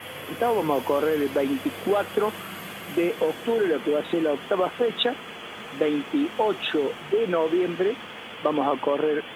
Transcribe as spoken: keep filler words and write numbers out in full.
Vamos a correr el veinticuatro de octubre, lo que va a ser la octava fecha. veintiocho de noviembre vamos a correr